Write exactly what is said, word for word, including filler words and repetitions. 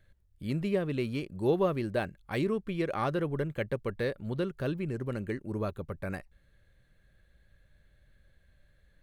இந்தியாவிலேயே கோவாவில்தான் ஐரோப்பியர் ஆதரவுடன் கட்டப்பட்ட முதல் கல்வி நிறுவனங்கள் உருவாக்கப்பட்டன.